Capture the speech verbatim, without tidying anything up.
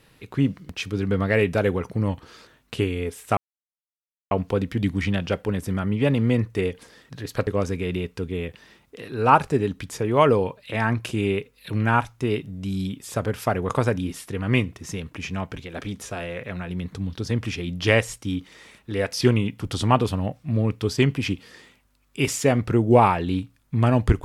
e qui ci potrebbe magari aiutare qualcuno che sa un po' di più di cucina giapponese, ma mi viene in mente, rispetto alle cose che hai detto, che l'arte del pizzaiolo è anche un'arte di saper fare qualcosa di estremamente semplice, no? Perché la pizza è, è un alimento molto semplice, i gesti, le azioni tutto sommato sono molto semplici e sempre uguali, ma non per